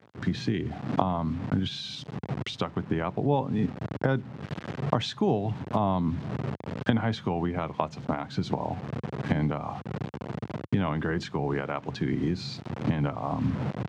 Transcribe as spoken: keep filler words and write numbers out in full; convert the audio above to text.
P C. Um, I just stuck with the Apple. Well, at our school, um, in high school, we had lots of Macs as well. And, uh, you know, in grade school, we had Apple two E's. And um,